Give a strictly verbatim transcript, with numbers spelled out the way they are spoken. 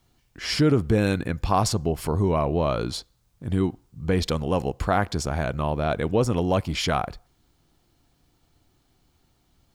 should have been impossible for who I was and who, based on the level of practice I had and all that. It wasn't a lucky shot.